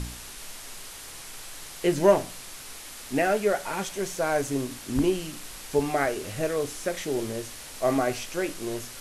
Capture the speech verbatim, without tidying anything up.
is wrong. Now you're ostracizing me for my heterosexualness or my straightness